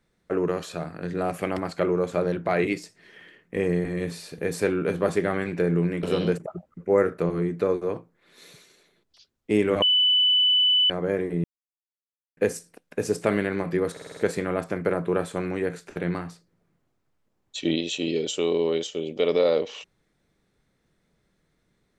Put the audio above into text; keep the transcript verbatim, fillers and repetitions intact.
Calurosa, es la zona más calurosa del país. Eh, es, es, el, es básicamente el único donde está el puerto y todo. Y luego, a ver, y es- ese es también el motivo, es que si no las temperaturas son muy extremas. Sí, sí, eso, eso es verdad. Uf,